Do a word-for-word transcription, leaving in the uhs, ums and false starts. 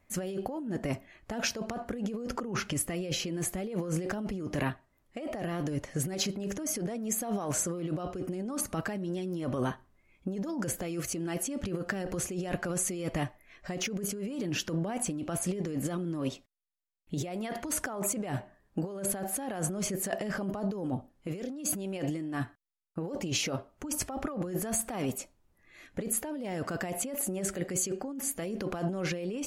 своей комнаты, так что подпрыгивают кружки, стоящие на столе возле компьютера. Это радует, значит, никто сюда не совал свой любопытный нос, пока меня не было. Недолго стою в темноте, привыкая после яркого света. Хочу быть уверен, что батя не последует за мной. «Я не отпускал тебя!» Голос отца разносится эхом по дому. «Вернись немедленно!» «Вот еще, пусть попробует заставить!» Представляю, как отец несколько секунд стоит у подножия лестницы,